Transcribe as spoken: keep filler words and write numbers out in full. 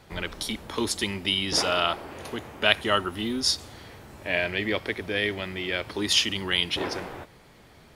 I'm going to keep posting these uh, quick backyard reviews, and maybe I'll pick a day when the uh, police shooting range isn't